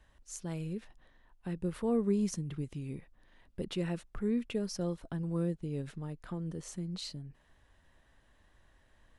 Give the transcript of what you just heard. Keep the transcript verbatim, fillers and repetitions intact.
Slave, I before reasoned with you, but you have proved yourself unworthy of my condescension.